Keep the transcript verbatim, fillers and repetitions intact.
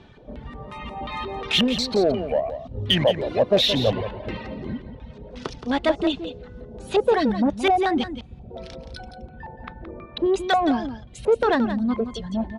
キーストーンは今は私が持っている。私、セトラの末裔なんです。キーストーンはセトラのものですよね。